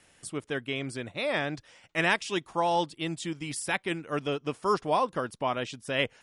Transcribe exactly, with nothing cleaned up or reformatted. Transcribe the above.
with their games in hand and actually crawled into the second or the, the first wildcard spot, I should say,